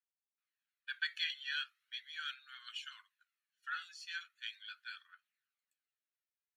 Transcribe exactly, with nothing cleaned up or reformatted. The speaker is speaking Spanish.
De pequeña vivió en Nueva York, Francia e Inglaterra.